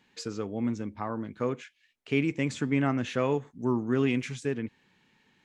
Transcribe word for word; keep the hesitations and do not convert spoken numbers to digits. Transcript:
as a women's empowerment coach. Katie, thanks for being on the show. We're really interested in